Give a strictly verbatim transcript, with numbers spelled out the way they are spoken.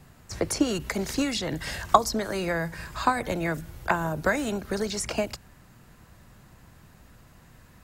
fatigue, confusion. Ultimately, your heart and your uh, brain really just can't